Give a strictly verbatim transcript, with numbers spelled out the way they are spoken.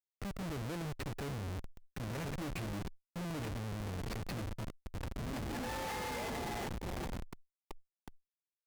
people were willing to go to refugees who live in the city.